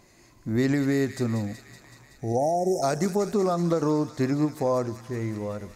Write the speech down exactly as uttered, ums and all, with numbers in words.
వెలివేతును. వారి అధిపతులందరూ తిరుగుబాటు చేయువారు.